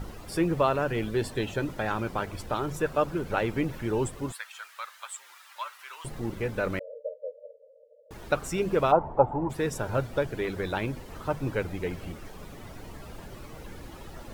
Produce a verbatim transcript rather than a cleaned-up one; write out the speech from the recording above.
سنگھوالا railway station قیام پاکستان سے قبل رائیونڈ فیروزپور سیکشن پر قصور اور فیروزپور کے درمیان تقسیم کے بعد قصور سے سرحد تک ریلوے لائن ختم کر دی گئی تھی۔